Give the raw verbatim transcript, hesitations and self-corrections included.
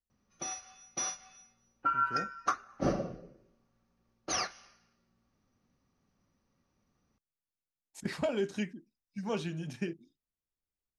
Ok. C'est quoi le truc? Excuse-moi, j'ai une idée.